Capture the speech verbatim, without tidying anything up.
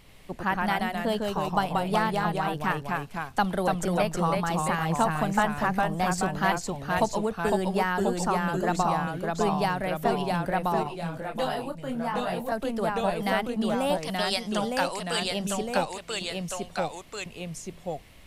สุพัฒน์นั้นเคยขอใบอนุญาตเอาไว้ค่ะตำรวจจึงได้ขอหมายศาลเข้าค้นบ้านพักของนายสุพัฒน์พบอาวุธปืนยาวลูกซองหนึ่งกระบอกปืนยาวไรเฟิลหนึ่งกระบอกโดยอาวุธปืนยาวไรเฟิลที่ตรวจพบนั้นมีเลขทะเบียนตรงกับอาวุธปืน เอ็ม สิบหก